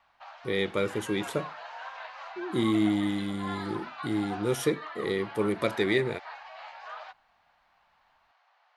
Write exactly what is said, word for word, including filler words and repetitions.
Eh, parece Suiza. Y y no sé, eh, por mi parte bien.